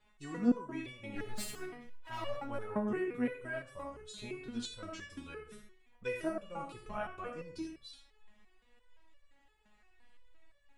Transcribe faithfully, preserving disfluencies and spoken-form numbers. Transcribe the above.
You remember reading in your history how, when our great-great-grandfathers came to this country to live, they found it occupied by Indians.